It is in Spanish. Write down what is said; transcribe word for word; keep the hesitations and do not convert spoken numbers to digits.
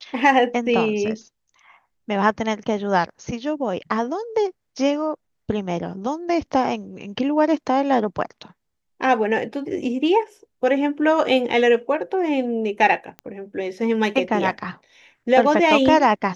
Sí. Entonces, me vas a tener que ayudar. Si yo voy, ¿a dónde llego primero? ¿Dónde está, en, en qué lugar está el aeropuerto? Ah, bueno, tú irías, por ejemplo, en el aeropuerto en Caracas, por ejemplo, eso es en En Maiquetía. Caracas. Luego de Perfecto, ahí, Caracas.